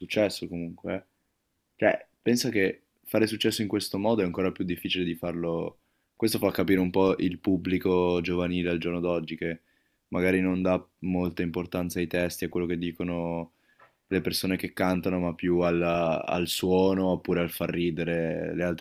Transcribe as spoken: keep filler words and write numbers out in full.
successo comunque. Cioè, pensa che fare successo in questo modo è ancora più difficile di farlo. Questo fa capire un po' il pubblico giovanile al giorno d'oggi, che magari non dà molta importanza ai testi, a quello che dicono le persone che cantano, ma più alla- al suono oppure al far ridere le altre